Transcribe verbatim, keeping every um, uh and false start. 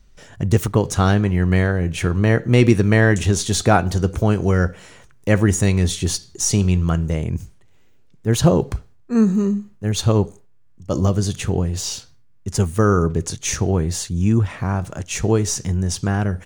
a difficult time in your marriage, or mar- maybe the marriage has just gotten to the point where everything is just seeming mundane. There's hope. Mm-hmm. There's hope, but love is a choice. It's a verb. It's a choice. You have a choice in this matter.